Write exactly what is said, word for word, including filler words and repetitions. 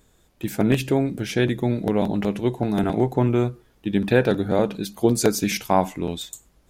Die Vernichtung, Beschädigung oder Unterdrückung einer Urkunde, die dem Täter gehört, ist grundsätzlich straflos.